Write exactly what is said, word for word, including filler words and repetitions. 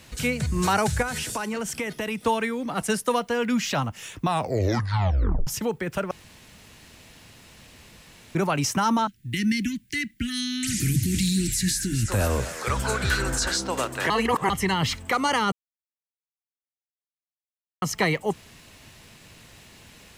Maroka, španělské teritorium a cestovatel Dušan má asi o dvacet pět. Kdo valí s náma? Jdeme do tepla. Krokodýl cestovatel. Krokodýl cestovatel. Kalinochráci náš kamarád. Je op...